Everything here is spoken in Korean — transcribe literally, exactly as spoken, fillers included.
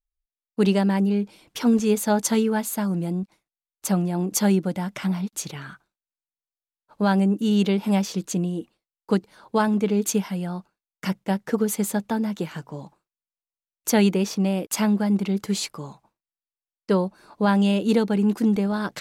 우리가 만일 평지에서 저희와 싸우면 정녕 저희보다 강할지라. 왕은 이 일을 행하실지니 곧 왕들을 제하여 각각 그곳에서 떠나게 하고 저희 대신에 장관들을 두시고 또 왕의 잃어버린 군대와